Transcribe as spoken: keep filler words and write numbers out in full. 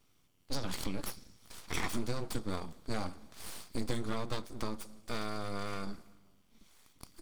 Is dat echt gelukt? Ja, van deel natuurlijk wel, ja. Ik denk wel dat, dat uh,